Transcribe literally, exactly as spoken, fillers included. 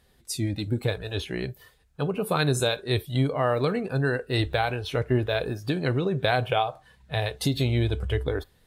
to the bootcamp industry. And what you'll find is that if you are learning under a bad instructor that is doing a really bad job at teaching you the particulars,